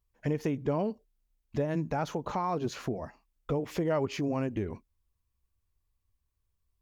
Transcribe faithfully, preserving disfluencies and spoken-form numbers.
And if they don't, then that's what college is for. Go figure out what you want to do.